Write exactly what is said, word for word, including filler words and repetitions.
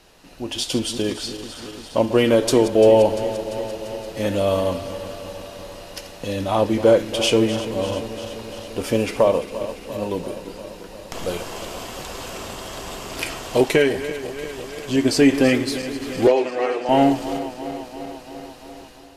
which is two sticks. So I'm bringing that to a boil, and uh, and I'll be back to show you uh, the finished product in a little bit later. Okay, as you can see, things rolling right along.